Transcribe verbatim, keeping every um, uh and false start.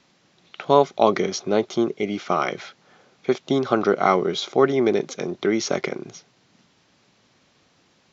twelve August nineteen eighty five, fifteen hundred hours forty minutes and three seconds.